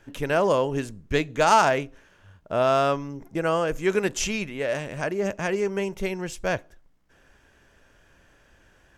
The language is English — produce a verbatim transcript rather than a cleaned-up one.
Canelo, his big guy, um, you know, if you're going to cheat, how do you how do you maintain respect?